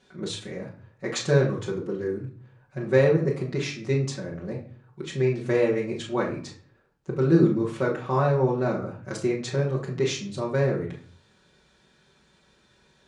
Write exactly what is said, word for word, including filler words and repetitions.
atmosphere external to the balloon and varying the conditions internally, which means varying its weight, the balloon will float higher or lower as the internal conditions are varied.